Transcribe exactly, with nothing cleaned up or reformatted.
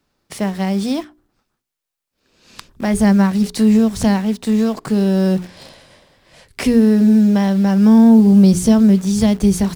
faire réagir. Bah, ça m'arrive toujours, ça arrive toujours que, que ma maman ou mes sœurs me disent « Ah, t'es sortie ».